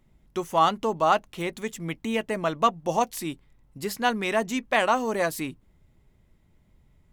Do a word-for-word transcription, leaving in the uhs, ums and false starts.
ਤੂਫਾਨ ਤੋਂ ਬਾਅਦ ਖੇਤ ਵਿੱਚ ਮਿੱਟੀ ਅਤੇ ਮਲਬਾ ਬਹੁਤ ਸੀ ਜਿਸ ਨਾਲ ਮੇਰਾ ਜੀਅ ਭੈੜਾ ਹੋ ਰਿਹਾ ਸੀ।